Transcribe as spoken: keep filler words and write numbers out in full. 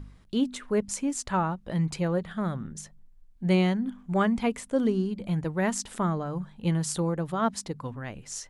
Each whips his top until it hums. Then one takes the lead and the rest follow in a sort of obstacle race.